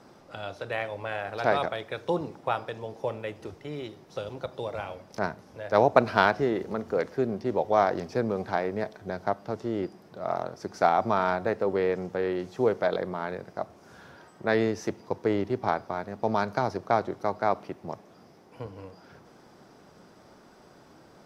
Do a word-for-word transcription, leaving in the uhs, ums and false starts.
แสดงออกมาแล้วก็ไปกระตุ้นความเป็นมงคลในจุดที่เสริมกับตัวเราแต่ว่าปัญหาที่มันเกิดขึ้นที่บอกว่าอย่างเช่นเมืองไทยเนี่ยนะครับเท่าที่ศึกษามาได้ตะเวนไปช่วยไปอะไรมาเนี่ยนะครับในสิบกว่าปีที่ผ่านมาเนี่ยประมาณ เก้าสิบเก้าจุดเก้าเก้า ผิดหมด